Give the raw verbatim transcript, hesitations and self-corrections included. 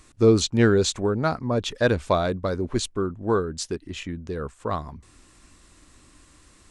Those nearest were not much edified by the whispered words that issued therefrom.